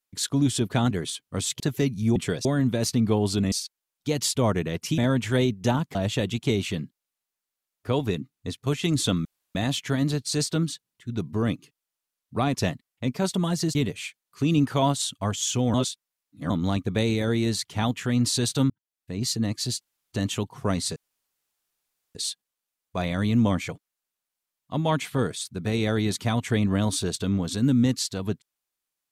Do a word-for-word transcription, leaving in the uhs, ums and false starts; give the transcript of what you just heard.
Exclusive contours are to fit your interest or investing goals in it. Get started at t ameritrade dot com slash education. COVID is pushing some mass transit systems to the brink. Ryten and customizes Yiddish. Cleaning costs are soaring. Like the Bay Area's Caltrain system, face an existential crisis. By Arian Marshall. On March first, the Bay Area's Caltrain rail system was in the midst of a